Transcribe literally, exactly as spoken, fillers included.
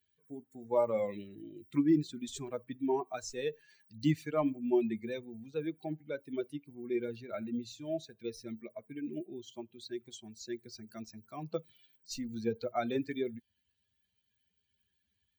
pour pouvoir euh, trouver une solution rapidement à ces différents mouvements de grève. Vous avez compris la thématique, vous voulez réagir à l'émission, c'est très simple. Appelez-nous au soixante-cinq soixante-cinq cinquante cinquante si vous êtes à l'intérieur du